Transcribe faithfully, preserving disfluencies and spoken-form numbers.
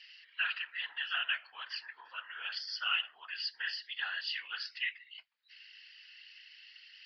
Nach dem Ende seiner kurzen Gouverneurszeit wurde Smith wieder als Jurist tätig.